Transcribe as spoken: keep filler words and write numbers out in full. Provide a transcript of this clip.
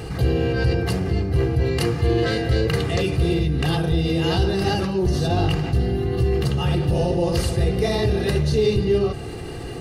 Eikin harrian rosa, ai povos te kerre cigno.